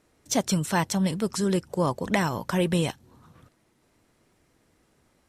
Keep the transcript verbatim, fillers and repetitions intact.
chặt trừng phạt trong lĩnh vực du lịch của quốc đảo Caribe ạ?